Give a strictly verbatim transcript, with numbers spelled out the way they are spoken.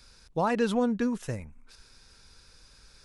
Why does one do things?